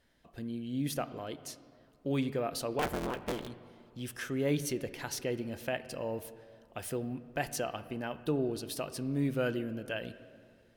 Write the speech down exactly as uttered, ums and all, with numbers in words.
and you use that light, or you go outside, whatever it might be, you've created a cascading effect of, I feel better, I've been outdoors, I've started to move earlier in the day.